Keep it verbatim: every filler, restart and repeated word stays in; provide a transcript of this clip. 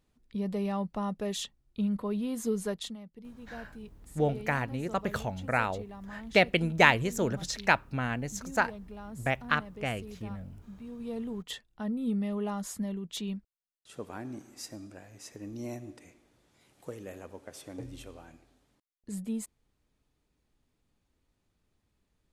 je dejal pápež.วงการนี้ต้องเป็นของเราแกเป็นใหญ่ที่สุดแล้วกลับมาเนี่ยจะแบ็กอัพแกอีกทีนึงGiovanni sembra essere niente quella è la vocazione di Giovanni